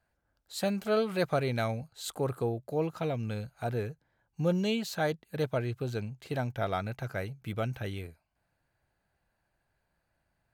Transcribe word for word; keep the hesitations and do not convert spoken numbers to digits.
Central रेफारिनाव स्करखौ call खालामनो आरो मोन्नै साइड रेफारिफोरजों थिरांथा लानो थाखाय बिबान थायो।